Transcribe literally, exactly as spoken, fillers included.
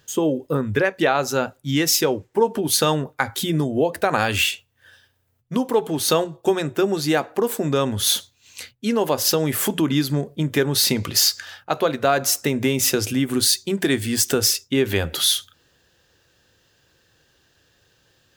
Sou André Piazza e esse é o Propulsão aqui no Octanage. No Propulsão, comentamos e aprofundamos inovação e futurismo em termos simples, atualidades, tendências, livros, entrevistas e eventos.